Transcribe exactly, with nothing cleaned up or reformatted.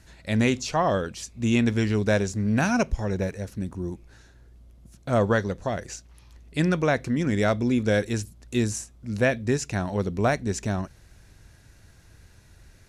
and they charge the individual that is not a part of that ethnic group a regular price. In the black community, I believe that is is that discount, or the black discount,